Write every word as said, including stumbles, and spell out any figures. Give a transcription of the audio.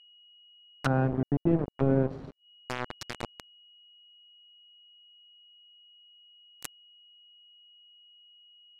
And we begin verse